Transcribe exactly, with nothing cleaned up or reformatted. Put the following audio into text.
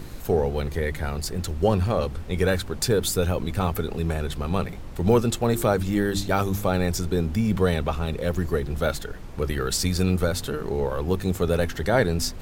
four oh one k accounts into one hub and get expert tips that help me confidently manage my money. For more than twenty-five years, Yahoo Finance has been the brand behind every great investor. Whether you're a seasoned investor or are looking for that extra guidance,